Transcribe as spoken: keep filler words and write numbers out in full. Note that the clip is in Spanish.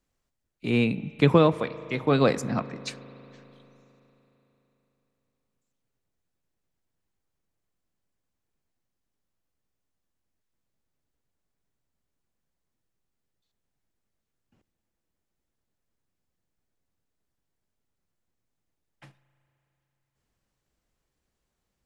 Eh, ¿qué juego fue? ¿Qué juego es, mejor dicho?